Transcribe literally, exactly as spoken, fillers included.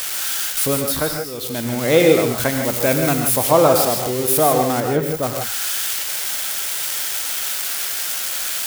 fået en tres-siders manual omkring, hvordan man forholder sig både før, under og efter.